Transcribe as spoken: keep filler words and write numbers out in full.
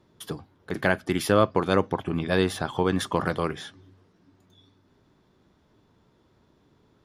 que caracterizaba por dar oportunidades a jóvenes corredores.